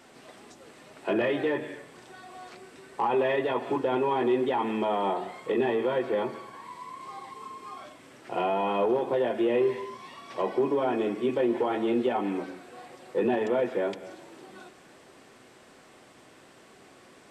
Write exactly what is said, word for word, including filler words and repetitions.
lấy chứ à lấy cho khu đàn hoa nên dầm cái này với sao à vô khai giả bia ở khu hoa nên chỉ bên qua nên dầm cái này với sao